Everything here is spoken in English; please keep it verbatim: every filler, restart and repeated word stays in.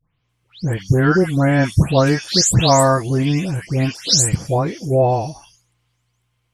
A bearded man plays guitar leaning against a white wall.